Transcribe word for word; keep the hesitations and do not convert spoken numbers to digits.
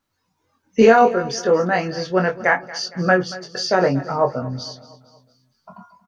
The album still remains as one of Gackt's most selling albums.